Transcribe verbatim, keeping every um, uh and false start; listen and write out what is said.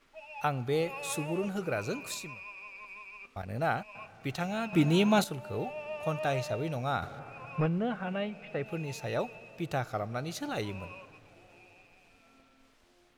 आं बे सुबुरुन होग्राजों खुसिमोन, मानोना बिथाङा बिनि मासुलखौ घन्टा हिसाबै नङा, मोन्नो हानाय फिथाइफोरनि सायाव बिथा खालामनानैसो लायोमोन।